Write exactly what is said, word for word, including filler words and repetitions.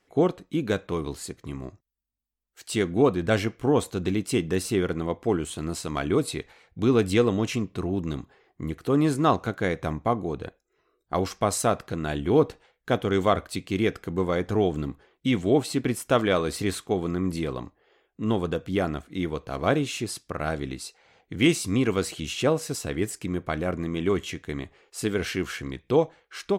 Корт и готовился к нему. В те годы даже просто долететь до Северного полюса на самолете было делом очень трудным, никто не знал, какая там погода. А уж посадка на лед, который в Арктике редко бывает ровным, и вовсе представлялась рискованным делом. Но Водопьянов и его товарищи справились. Весь мир восхищался советскими полярными летчиками, совершившими то, что